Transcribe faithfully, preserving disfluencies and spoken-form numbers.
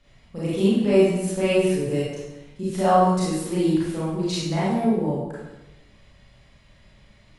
When the king bathed his face with it, he fell into a sleep from which he never awoke.